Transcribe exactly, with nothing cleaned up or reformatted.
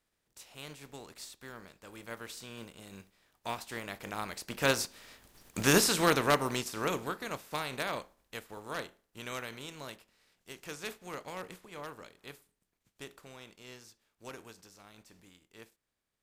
tangible experiment that we've ever seen in Austrian economics, because this is where the rubber meets the road. We're going to find out if we're right. You know what I mean? Like, because if we're are if we are right, if Bitcoin is what it was designed to be, if